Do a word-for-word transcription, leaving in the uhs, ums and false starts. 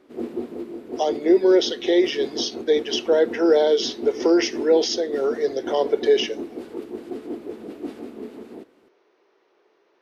On numerous occasions, they described her as the first real singer in the competition.